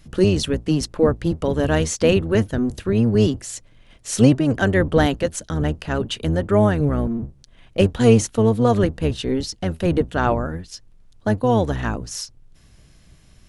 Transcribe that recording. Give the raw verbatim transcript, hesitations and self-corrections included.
pleased with these poor people that I stayed with them three weeks, sleeping under blankets on a couch in the drawing room, a place full of lovely pictures and faded flowers, like all the house.